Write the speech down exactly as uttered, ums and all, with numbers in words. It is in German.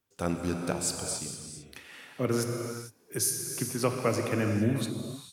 dann wird das passieren. Aber das ist, es gibt jetzt auch quasi keine Moves,